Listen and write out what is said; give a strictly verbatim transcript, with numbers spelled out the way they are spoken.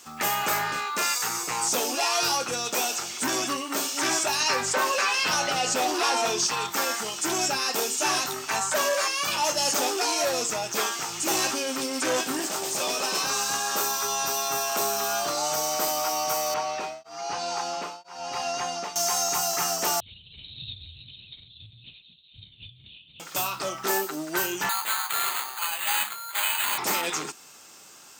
So loud your guts to the side, so loud that your eyes are shaking from side to side, and so loud that your ears are just tapping in your beat. So loud. Go away. Kansas.